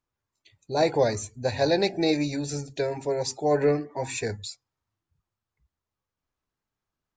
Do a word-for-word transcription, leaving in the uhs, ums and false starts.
Likewise, the Hellenic Navy uses the term for a squadron of ships.